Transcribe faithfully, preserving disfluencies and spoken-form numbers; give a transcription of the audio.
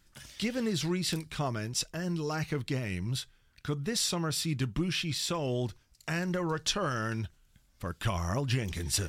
Given his recent comments and lack of games, could this summer see Debuchy sold and a return for Carl Jenkinson?